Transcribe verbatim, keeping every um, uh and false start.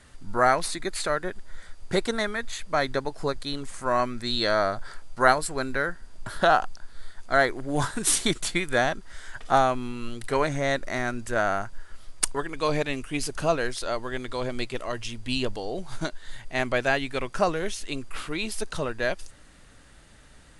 browse to get started. Pick an image by double clicking from the uh, browse window. Alright, once you do that, um, go ahead and uh, we're going to go ahead and increase the colors. Uh, we're going to go ahead and make it R G B-able. And by that, you go to colors, increase the color depth.